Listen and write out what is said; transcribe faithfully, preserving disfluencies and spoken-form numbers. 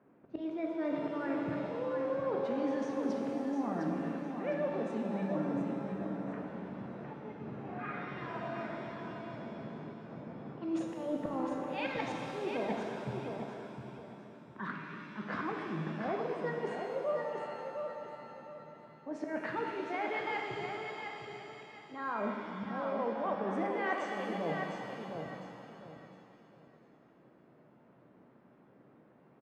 Jesus was born. Oh, Jesus was born. Where was he born? In a stable. In a stable. A comfy bed was in the stable? Was there a comfy bed in it? No. No. What was in that stable?